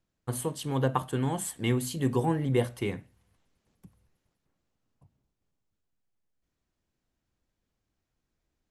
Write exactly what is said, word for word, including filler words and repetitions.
un sentiment d'appartenance, mais aussi de grande liberté.